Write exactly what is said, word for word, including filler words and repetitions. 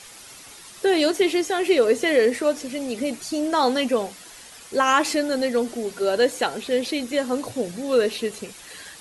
对，尤其是像是有一些人说，其实你可以听到那种拉伸的那种骨骼的响声，是一件很恐怖的事情。